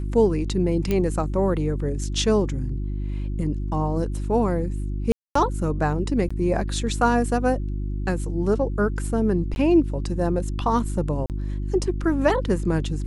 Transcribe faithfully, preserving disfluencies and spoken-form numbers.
fully to maintain his authority over his children in all its force, he is also bound to make the exercise of it as little irksome and painful to them as possible, and to prevent as much as